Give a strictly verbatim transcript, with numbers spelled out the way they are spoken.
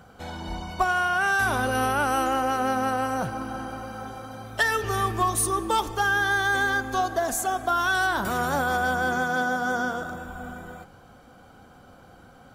Para, eu não vou suportar toda essa barra.